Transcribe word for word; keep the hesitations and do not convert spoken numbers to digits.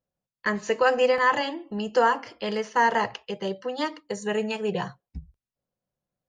Antzekoak diren arren, mitoak, elezaharrak eta ipuinak ezberdinak dira.